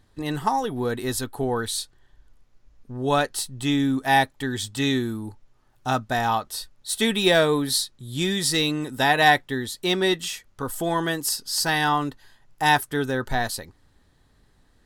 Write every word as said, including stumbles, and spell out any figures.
in Hollywood is, of course, what do actors do about studios using that actor's image, performance, sound after their passing?